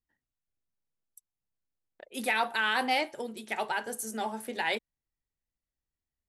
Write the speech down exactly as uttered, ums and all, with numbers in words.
Ich glaube auch nicht und ich glaube auch, dass das nachher vielleicht